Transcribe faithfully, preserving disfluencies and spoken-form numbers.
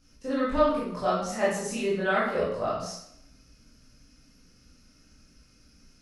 So the Republican clubs had seceded monarchical clubs.